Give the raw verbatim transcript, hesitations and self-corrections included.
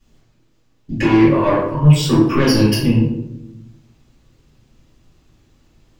They are also present in